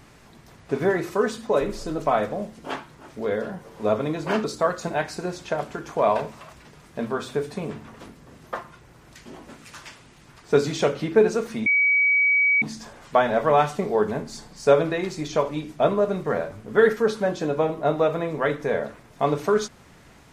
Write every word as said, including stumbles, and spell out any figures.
The very first place in the Bible where leavening is mentioned starts in Exodus chapter twelve and verse fifteen. It says, "Ye shall keep it as a feast by an everlasting ordinance. Seven days ye shall eat unleavened bread." The very first mention of un- unleavening right there. On the first